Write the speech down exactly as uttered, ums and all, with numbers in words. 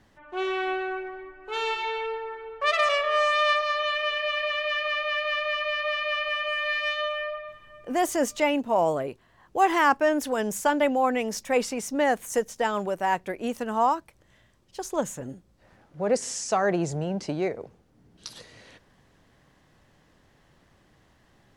This is Jane Pauley. What happens when Sunday morning's Tracy Smith sits down with actor Ethan Hawke? Just listen. What does Sardi's mean to you?